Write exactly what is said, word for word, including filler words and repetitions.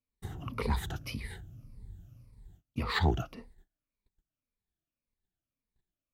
und klafter tief. Ihr schauderte.